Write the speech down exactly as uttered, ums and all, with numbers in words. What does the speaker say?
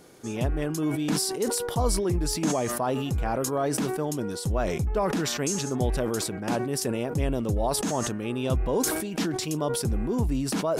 The Ant-Man movies, it's puzzling to see why Feige categorized the film in this way. Doctor Strange in the Multiverse of Madness and Ant-Man and the Wasp: Quantumania both feature team-ups in the movies, but